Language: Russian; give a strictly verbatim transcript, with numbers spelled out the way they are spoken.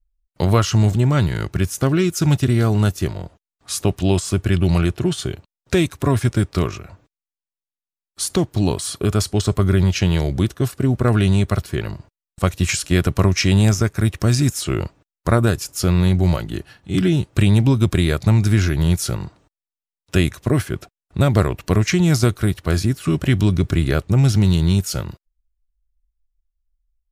Вашему вниманию представляется материал на тему «Стоп-лоссы придумали трусы, тейк-профиты тоже». Стоп-лосс – это способ ограничения убытков при управлении портфелем. Фактически это поручение закрыть позицию, продать ценные бумаги или при неблагоприятном движении цен. Take-profit – наоборот, поручение закрыть позицию при благоприятном изменении цен.